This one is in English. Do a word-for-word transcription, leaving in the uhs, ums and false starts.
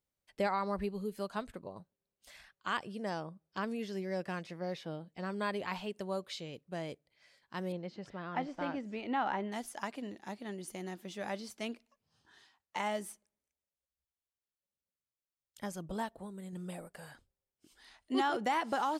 there are more people who feel comfortable. I, you know, I'm usually real controversial, and I'm not. I hate the woke shit, but I mean, it's just my honest I just thoughts. think it's being no, and that's I can I can understand that for sure. I just think as as a black woman in America, no, that, but also